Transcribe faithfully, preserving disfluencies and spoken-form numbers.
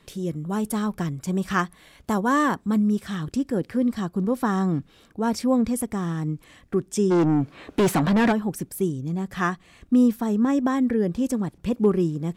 เทียนไหว้เจ้ากันใช่ไหมคะแต่ว่ามันมีข่าวที่เกิดขึ้นค่ะคุณผู้ฟังว่าช่วงเทศกาลตรุษจีนปีสองพันห้าร้อยหกสิบสี่เนี่ยนะคะมีไฟไหม้บ้านเรือนที่จังหวัดเพชรบุรีนะ